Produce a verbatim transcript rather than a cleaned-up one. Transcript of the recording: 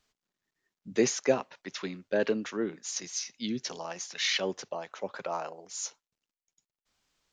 This gap between bed and roots is utilized as shelter by crocodiles.